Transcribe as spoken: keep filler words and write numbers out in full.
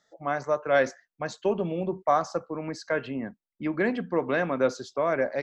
mais lá atrás. Mas todo mundo passa por uma escadinha. E o grande problema dessa história é